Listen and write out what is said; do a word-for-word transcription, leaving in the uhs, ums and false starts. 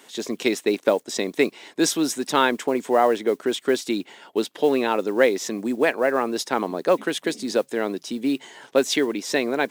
just in case they felt the same thing. This was the time twenty-four hours ago Chris Christie was pulling out of the race, and we went right around this time. I'm like, oh, Chris Christie's up there on the T V. Let's hear what he's saying. And then I